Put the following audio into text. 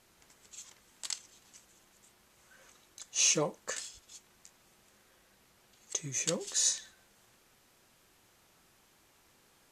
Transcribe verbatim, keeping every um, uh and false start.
shock, two shocks,